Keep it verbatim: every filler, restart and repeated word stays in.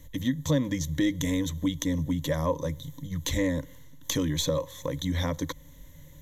if you're playing these big games week in, week out, like you can't kill yourself. Like you have to